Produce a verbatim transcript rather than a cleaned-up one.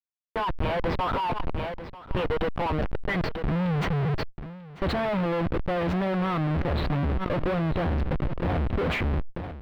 But I heard that there is no harm in touching them if one just